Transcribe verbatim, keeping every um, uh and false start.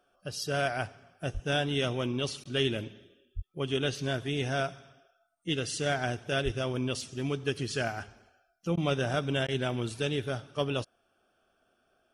الساعة الثانية والنصف ليلا، وجلسنا فيها إلى الساعة الثالثة والنصف لمدة ساعة، ثم ذهبنا إلى مزدلفة قبل